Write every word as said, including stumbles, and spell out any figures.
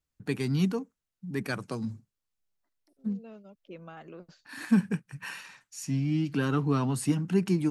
pequeñito de cartón. No, no, qué malos. Sí, claro, jugamos. Siempre que yo